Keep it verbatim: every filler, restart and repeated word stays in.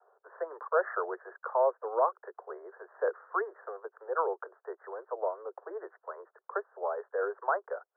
The same pressure which has caused the rock to cleave has set free some of its mineral constituents along the cleavage planes to crystallize there as mica.